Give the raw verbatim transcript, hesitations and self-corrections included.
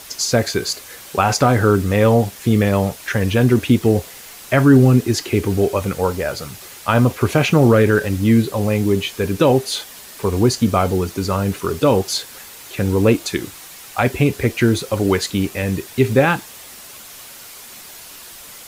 sexist. Last I heard, male, female, transgender people, everyone is capable of an orgasm. I'm a professional writer and use a language that adults, for the Whiskey Bible is designed for adults, can relate to. I paint pictures of a whiskey, and if that